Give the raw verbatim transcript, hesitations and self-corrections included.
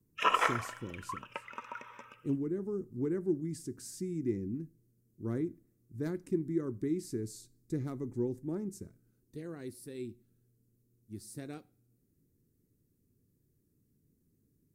success for ourselves. And whatever whatever we succeed in, right, that can be our basis to have a growth mindset. Dare I say, you set up